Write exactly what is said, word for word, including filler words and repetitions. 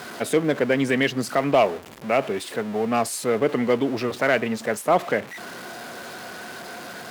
особенно когда не замешаны скандалы, да, то есть как бы у нас в этом году уже вторая тренерская отставка,